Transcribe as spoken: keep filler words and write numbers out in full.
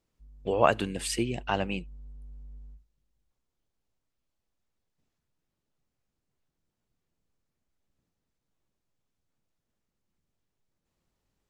وعقده النفسية على مين؟